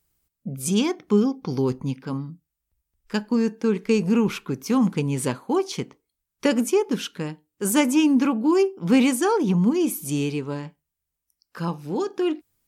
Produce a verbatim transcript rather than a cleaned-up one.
Дед был плотником. Какую только игрушку Тёмка не захочет, так дедушка за день-другой вырезал ему из дерева. Кого только